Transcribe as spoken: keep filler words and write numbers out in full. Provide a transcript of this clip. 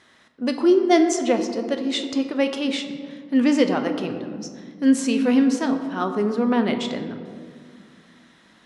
The queen then suggested that he should take a vacation and visit other kingdoms and see for himself how things were managed in them.